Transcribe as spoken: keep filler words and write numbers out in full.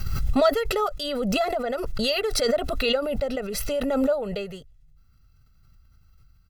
మొదట్లో ఈ ఉద్యానవనం ఏడు చదరపు కిలోమీటర్ల విస్తీర్ణంలో ఉండేది.